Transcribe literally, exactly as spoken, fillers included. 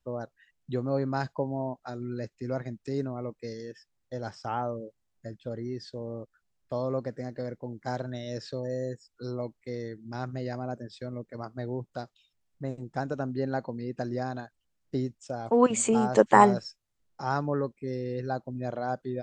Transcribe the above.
probar. Yo me voy más como al estilo argentino, a lo que es el asado, el chorizo, todo lo que tenga que ver con carne, eso es lo que más me llama la atención, lo que más me gusta. Me encanta también la comida italiana, pizza, Uy, sí, total. pastas, amo lo que es la comida rápida,